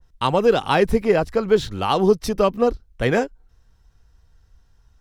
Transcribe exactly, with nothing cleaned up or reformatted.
আমাদের আয় থেকে আজকাল বেশ লাভ হচ্ছে তো আপনার, তাই না?